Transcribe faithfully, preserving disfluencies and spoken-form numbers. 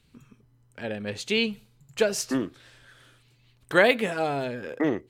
at M S G. Just mm. Greg, uh, mm.